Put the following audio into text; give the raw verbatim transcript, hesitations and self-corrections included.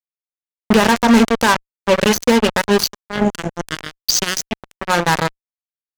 Gerrak amaituta, pobreziak ekarri zuen zehazki portugaldarrak.